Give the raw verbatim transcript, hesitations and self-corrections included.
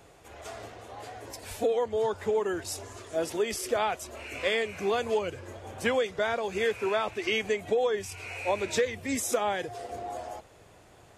Four more quarters as Lee Scott and Glenwood doing battle here throughout the evening. Boys on the J V side